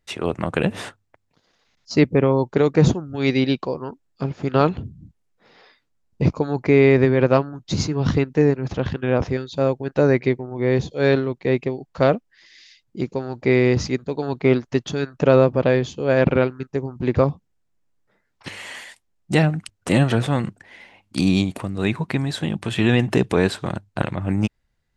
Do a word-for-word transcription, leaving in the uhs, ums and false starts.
Chicos, ¿no crees? Sí, pero creo que eso es muy idílico, ¿no? Al final, es como que de verdad muchísima gente de nuestra generación se ha dado cuenta de que como que eso es lo que hay que buscar y como que siento como que el techo de entrada para eso es realmente complicado. Ya, tienes razón. Y cuando digo que mi sueño, posiblemente, pues, a a lo mejor